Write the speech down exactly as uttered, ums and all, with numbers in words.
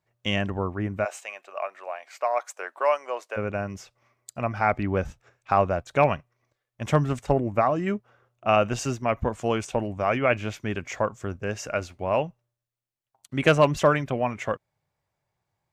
and we're reinvesting into the underlying stocks. They're growing those dividends, and I'm happy with how that's going. In terms of total value, uh, this is my portfolio's total value. I just made a chart for this as well, because I'm starting to want to chart